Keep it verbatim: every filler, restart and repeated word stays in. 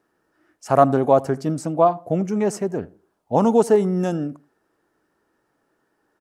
사람들과 들짐승과 공중의 새들, 어느 곳에 있는